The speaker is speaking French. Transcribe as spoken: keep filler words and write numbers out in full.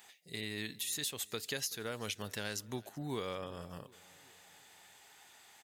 Et tu sais, sur ce podcast-là, moi, je m'intéresse beaucoup euh,